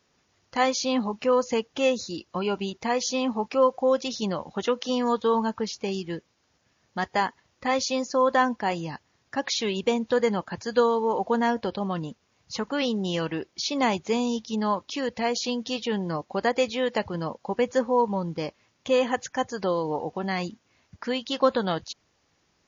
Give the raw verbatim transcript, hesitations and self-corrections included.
耐震補強設計費及び耐震補強工事費の補助金を増額している。また、耐震相談会や各種イベントでの活動を行うとともに、職員による市内全域の旧耐震基準の戸建て住宅の個別訪問で啓発活動を行い、区域ごとの